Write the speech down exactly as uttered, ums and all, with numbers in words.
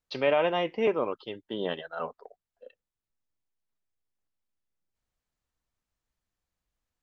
締められない程度の検品屋にはなろうと思う。